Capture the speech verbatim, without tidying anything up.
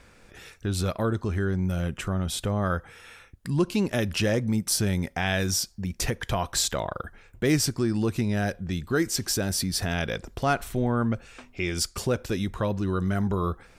There's an article here in the Toronto Star looking at Jagmeet Singh as the TikTok star, basically looking at the great success he's had at the platform, his clip that you probably remember